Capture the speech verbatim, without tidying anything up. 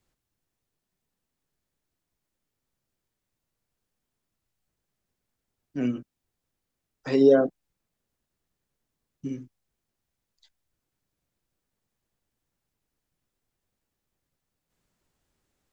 مم. هي. مم.